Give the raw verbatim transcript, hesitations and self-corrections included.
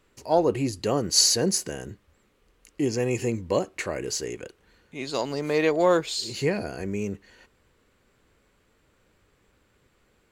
all that he's done since then is anything but try to save it. He's only made it worse. Yeah, I mean,